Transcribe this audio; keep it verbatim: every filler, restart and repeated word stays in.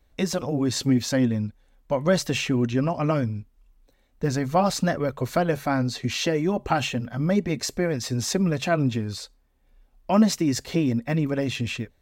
isn't always smooth sailing, but rest assured you're not alone. There's a vast network of fellow fans who share your passion and may be experiencing similar challenges. Honesty is key in any relationship,